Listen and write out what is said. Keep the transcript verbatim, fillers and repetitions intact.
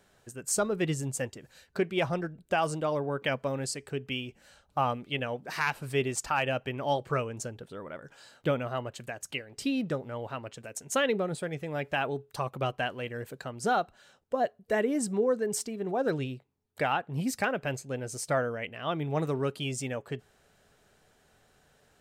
is that some of it is incentive. Could be a one hundred thousand dollars workout bonus. It could be, um, you know, half of it is tied up in all-pro incentives or whatever. Don't know how much of that's guaranteed. Don't know how much of that's in signing bonus or anything like that. We'll talk about that later if it comes up. But that is more than Stephen Weatherly got, and he's kind of penciled in as a starter right now. I mean, one of the rookies, you know, could